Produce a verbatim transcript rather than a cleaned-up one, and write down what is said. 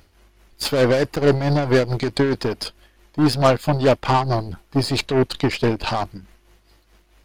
Zwei weitere Männer werden getötet, diesmal von Japanern, die sich totgestellt haben.